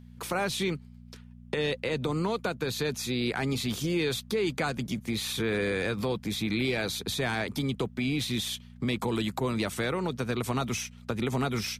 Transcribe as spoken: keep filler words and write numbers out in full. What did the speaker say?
εκφράσει ε, εντονότατες έτσι ανησυχίες και οι κάτοικοι της, ε, εδώ της Ηλίας σε κινητοποιήσεις με οικολογικό ενδιαφέρον, ότι τα τηλέφωνά τους, τα τηλέφωνά τους